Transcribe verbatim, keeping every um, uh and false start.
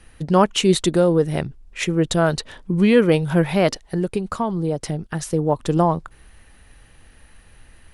did not choose to go with him, she returned, rearing her head and looking calmly at him as they walked along.